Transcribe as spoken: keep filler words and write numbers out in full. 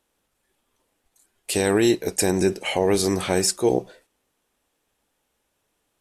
Carey attended Horizon High School.